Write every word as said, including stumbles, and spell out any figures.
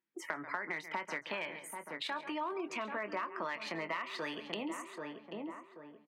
From Partners Pets or Kids. Shop the all-new Temper Adapt collection at Ashley in